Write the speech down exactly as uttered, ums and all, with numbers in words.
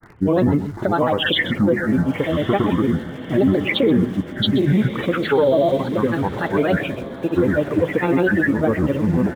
One provides security to the government, and number two, to control the population. It is a